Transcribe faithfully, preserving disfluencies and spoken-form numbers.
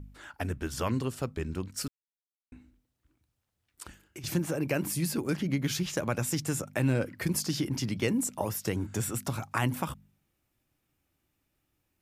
eine besondere Verbindung zu. Ich finde es eine ganz süße, ulkige Geschichte, aber dass sich das eine künstliche Intelligenz ausdenkt, das ist doch einfach